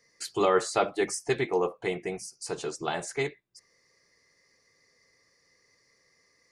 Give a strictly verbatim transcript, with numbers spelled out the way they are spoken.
explores subjects typical of paintings such as landscape,